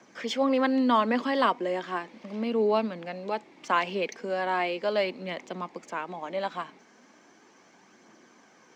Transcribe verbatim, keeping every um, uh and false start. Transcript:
คือช่วงนี้มันนอนไม่ค่อยหลับเลยอะค่ะ ไม่รู้ว่าเหมือนกันว่าสาเหตุคืออะไร ก็เลยเนี่ยจะมาปรึกษาหมอเนี่ยแหละค่ะ